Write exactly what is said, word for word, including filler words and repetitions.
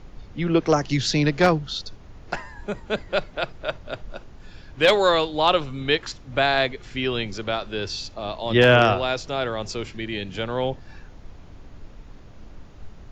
You look like you've seen a ghost. There were a lot of mixed bag feelings about this uh, on yeah. Twitter last night or on social media in general.